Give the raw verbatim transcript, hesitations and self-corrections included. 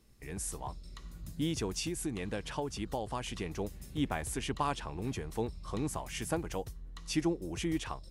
人死亡。一九七四年的超级爆发事件中，一百四十八场龙卷风横扫十三个州，其中五十余场